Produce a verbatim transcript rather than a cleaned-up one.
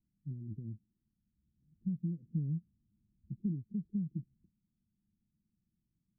There we go. Take a look here. The kid is just started